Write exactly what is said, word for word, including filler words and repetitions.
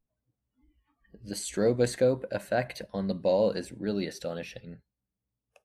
The stroboscope effect on the ball is really astonishing.